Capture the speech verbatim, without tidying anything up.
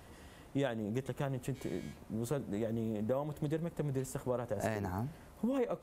يعني قلت لك انا كنت وصلت يعني داومت مدير مكتب مدير استخبارات عسكريه. اي نعم. هواي